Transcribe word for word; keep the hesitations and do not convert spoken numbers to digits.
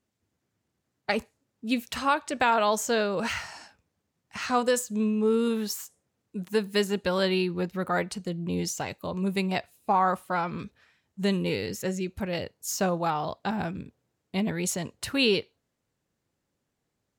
I you've talked about also how this moves the visibility with regard to the news cycle, moving it far from the news, as you put it so well um, in a recent tweet.